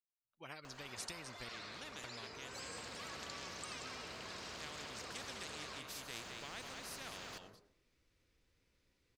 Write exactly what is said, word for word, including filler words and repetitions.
What happens in Vegas stays in Vegas. Limit. Now, it was given to each state by themselves.